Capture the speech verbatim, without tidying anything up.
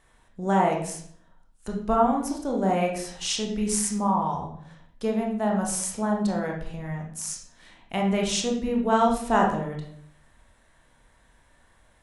Legs. The bones of the legs should be small, giving them a slender appearance, and they should be well feathered.